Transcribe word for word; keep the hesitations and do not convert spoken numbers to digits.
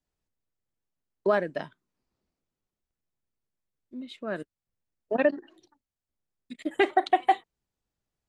وردة. مش وردة. وردة.